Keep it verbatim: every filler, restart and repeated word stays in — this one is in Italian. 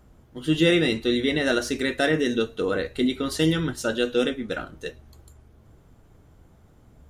Un suggerimento gli viene dalla segretaria del dottore, che gli consegna un massaggiatore vibrante.